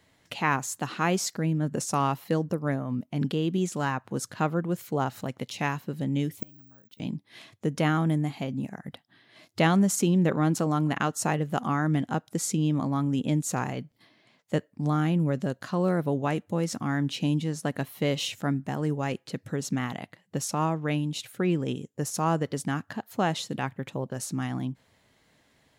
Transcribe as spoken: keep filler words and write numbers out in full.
cast, the high scream of the saw filled the room, and Gaby's lap was covered with fluff like the chaff of a new thing emerging, the down in the head yard. Down the seam that runs along the outside of the arm and up the seam along the inside, that line where the color of a white boy's arm changes like a fish from belly white to prismatic. The saw ranged freely, the saw that does not cut flesh, the doctor told us, smiling.